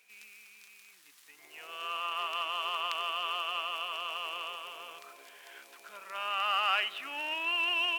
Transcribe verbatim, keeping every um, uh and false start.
В краю